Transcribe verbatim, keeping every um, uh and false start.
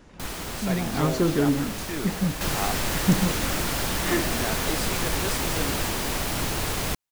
Citing Joel chapter two. Um, and, uh, they see that this is an